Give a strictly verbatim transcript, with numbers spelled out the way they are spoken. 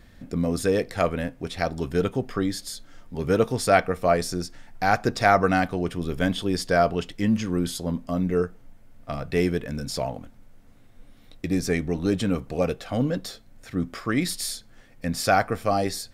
The Mosaic covenant, which had Levitical priests, Levitical sacrifices at the tabernacle, which was eventually established in Jerusalem under uh, David and then Solomon. It is a religion of blood atonement through priests and sacrifice